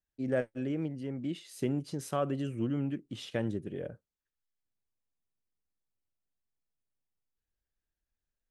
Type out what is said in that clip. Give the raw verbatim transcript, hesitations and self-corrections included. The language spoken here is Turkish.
ilerleyemeyeceğin bir iş senin için sadece zulümdür, işkencedir ya.